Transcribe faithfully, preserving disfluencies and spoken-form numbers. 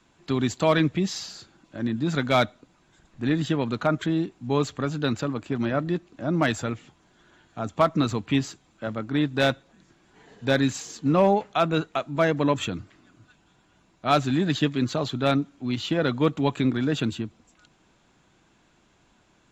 to restoring peace. And in this regard, the leadership of the country, both President Salva Kiir Mayardit and myself, as partners of peace, have agreed that there is no other viable option. As a leadership in South Sudan, we share a good working relationship